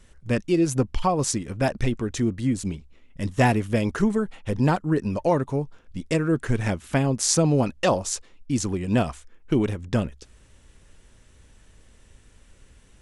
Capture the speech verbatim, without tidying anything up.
that it is the policy of that paper to abuse me, and that if Vancouver had not written the article, the editor could have found someone else easily enough who would have done it.